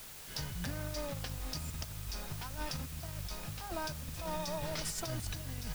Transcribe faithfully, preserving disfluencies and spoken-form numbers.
Girls, I like them fat, I like them tall, some skinny,